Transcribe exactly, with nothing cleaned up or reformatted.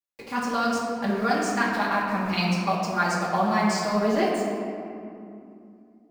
catalogs, and run Snapchat ad campaigns optimized for online store visits.